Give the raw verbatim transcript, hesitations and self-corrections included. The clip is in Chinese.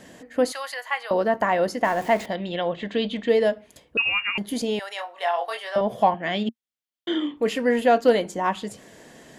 说休息的太久，我在打游戏打的太沉迷了，我是追剧追的剧情也有点无聊，我会觉得我恍然一我是不是需要做点其他事情。